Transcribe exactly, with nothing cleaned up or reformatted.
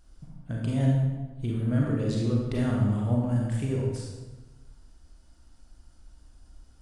Again, he remembered as he looked down on the homeland fields.